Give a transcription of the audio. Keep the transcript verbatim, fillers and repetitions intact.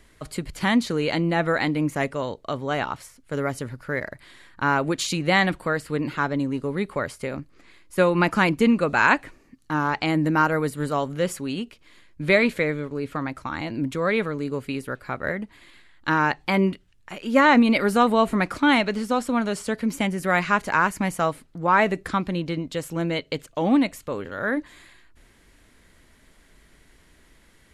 to potentially a never-ending cycle of layoffs for the rest of her career, uh, which she then, of course, wouldn't have any legal recourse to. So my client didn't go back, uh, and the matter was resolved this week very favorably for my client. The majority of her legal fees were covered. Uh, and yeah, I mean, it resolved well for my client, but this is also one of those circumstances where I have to ask myself why the company didn't just limit its own exposure.